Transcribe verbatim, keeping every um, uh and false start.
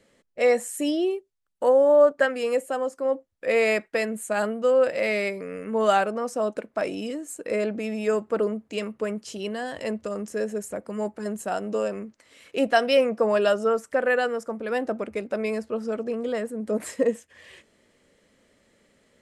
Eh, sí, o también estamos como eh, pensando en mudarnos a otro país. Él vivió por un tiempo en China, entonces está como pensando en... Y también como las dos carreras nos complementan, porque él también es profesor de inglés, entonces